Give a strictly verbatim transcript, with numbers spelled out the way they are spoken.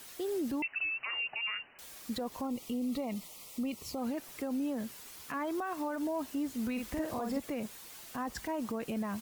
ᱤᱧ ᱫᱩ ᱡᱚᱠᱷᱚᱱ ᱤᱧᱨᱮᱱ ᱢᱤᱫ ᱥᱚᱦᱮᱫ ᱠᱟᱹᱢᱤᱭᱟᱹ ᱟᱭᱢᱟ ᱦᱚᱲᱢᱚ ᱦᱤᱸᱥ ᱵᱤᱨᱛᱷᱟᱹ ᱚᱡᱮᱛᱮ ᱟᱪᱠᱟᱭ ᱜᱚᱡ ᱮᱱᱟ।